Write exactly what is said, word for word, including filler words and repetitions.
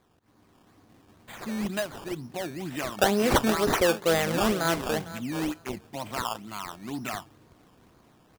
Конечно, высокая, но надо. И пожарная, ну да.